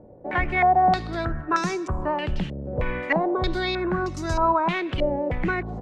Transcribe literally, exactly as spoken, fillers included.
I get a growth mindset, then my brain will grow and get much